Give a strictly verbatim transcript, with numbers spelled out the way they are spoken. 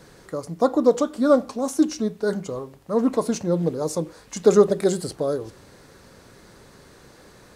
kasno. Tako da čak i jedan klasični tehničar, ne može biti klasični od mene, ja sam čitav život neke žice spajao.